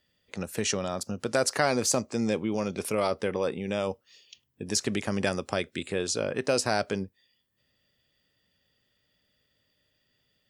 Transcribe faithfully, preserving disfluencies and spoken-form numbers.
an official announcement, but that's kind of something that we wanted to throw out there to let you know that this could be coming down the pike, because uh, it does happen.